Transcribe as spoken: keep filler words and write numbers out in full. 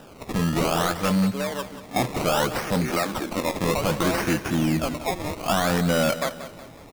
in Jahren abseits von Land Publicity eine